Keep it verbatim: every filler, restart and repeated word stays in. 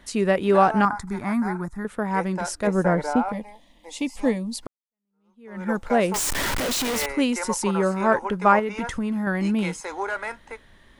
to you that you ought not to be angry with her for having discovered our secret. She proves, here in her place, that she is pleased to see your heart divided between her and me.